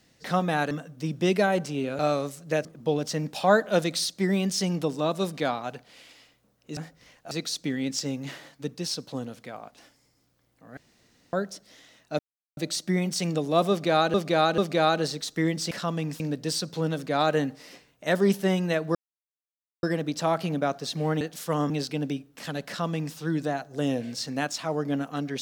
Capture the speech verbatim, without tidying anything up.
come at him the big idea of that bulletin, part of experiencing the love of God is experiencing the discipline of God. All right? Part of experiencing the love of God, of God, of God is experiencing coming the discipline of God, and everything that we're we're going to be talking about this morning from is going to be kind of coming through that lens, and that's how we're going to understand